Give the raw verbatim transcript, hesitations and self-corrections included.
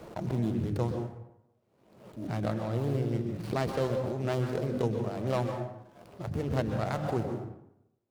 Bạn cứ nhìn thấy thôi. Ai đó nói live show hôm nay giữa anh Tùng và anh Long là thiên thần và ác quỷ.